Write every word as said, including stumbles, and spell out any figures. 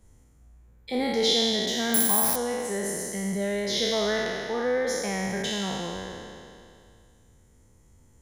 In addition, the term also exists in various chivalric orders and fraternal orders.